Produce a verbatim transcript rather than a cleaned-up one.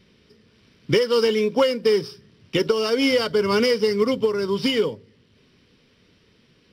de esos delincuentes que todavía permanecen en grupo reducido.